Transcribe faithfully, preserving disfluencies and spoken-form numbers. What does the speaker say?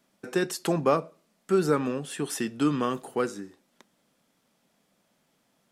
Sa tête tomba pesamment sur ses deux mains croisées.